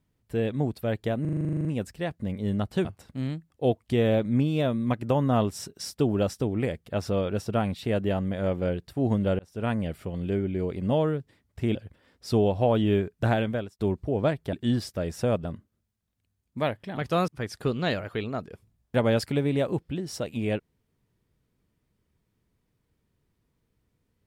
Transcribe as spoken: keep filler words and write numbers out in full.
motverka nedskräpning i naturen. Mm. Och eh, med McDonalds stora storlek, alltså restaurangkedjan med över tvåhundra restauranger från Luleå i norr till, så har ju det här en väldigt stor påverkan i Ystad i södern. Verkligen. McDonalds faktiskt kunna göra skillnad ju. Grabbar, jag skulle vilja upplysa er